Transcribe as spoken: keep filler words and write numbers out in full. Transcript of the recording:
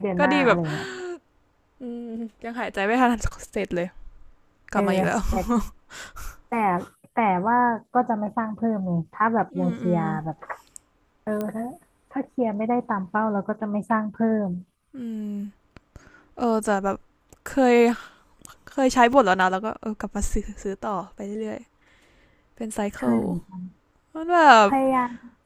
เดือนห ก็น้าดีแบอะบไรเงี้ยอืมยังหายใจไม่ทันเสร็จเลยกเอลับมาอีกแล้ว อแต่แต่แต่ว่าก็จะไม่สร้างเพิ่มไงถ้าแบบยังเคลีอืมอืมยร์แบบเออถ้าถ้าเคลียร์ไม่ได้ตามเป้าเราก็จะไม่สร้างเพิ่มอืมเออแต่แบบเคยเคยใช้บทแล้วนะแล้วก็เออกลับมาซื้อซื้อต่อไปเรื่อยๆเป็นไซเคิใช่ลเหมือนกันมันแบบพยายาม